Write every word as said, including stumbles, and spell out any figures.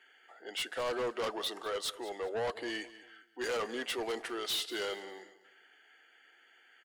in Chicago. Doug was in grad school in Milwaukee. We had a mutual interest in